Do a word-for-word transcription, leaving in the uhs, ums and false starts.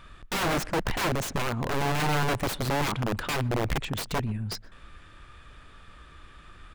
Alice prepared to smile, allowing that this was not an Convoy Picture Studios.